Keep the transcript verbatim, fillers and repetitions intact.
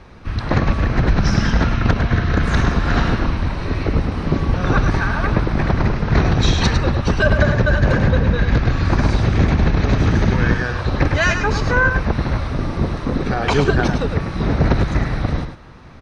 Yeah, Kasia. Kaziuka.